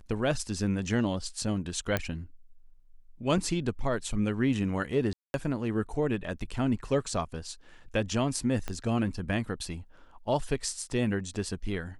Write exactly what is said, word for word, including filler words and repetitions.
The rest is in the journalist's own discretion. Once he departs from the region where it is definitely recorded at the county clerk's office that John Smith has gone into bankruptcy, all fixed standards disappear.